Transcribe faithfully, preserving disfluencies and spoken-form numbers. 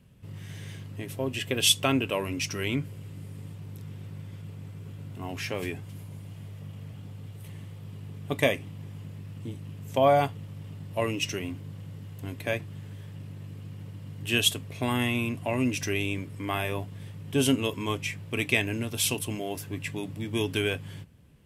If I just get a standard orange dream, and I'll show you. Okay, fire, orange dream. Okay, just a plain orange dream male. Doesn't look much, but again, another subtle morph which we'll, we will do a